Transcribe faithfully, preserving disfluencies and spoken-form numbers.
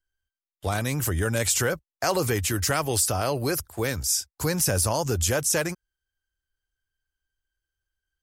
Planning for your next trip? Elevate your travel style with Quince. Quince has all the jet-setting